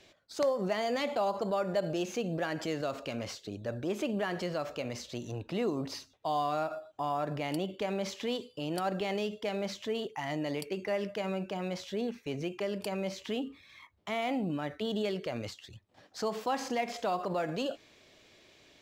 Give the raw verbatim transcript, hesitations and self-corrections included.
So when I talk about the basic branches of chemistry, the basic branches of chemistry includes or organic chemistry, inorganic chemistry, analytical chem chemistry, physical chemistry, and material chemistry. So first let's talk about the